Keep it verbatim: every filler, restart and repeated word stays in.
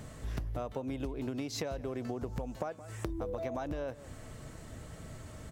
uh, Pemilu Indonesia dua ribu dua puluh empat, uh, bagaimana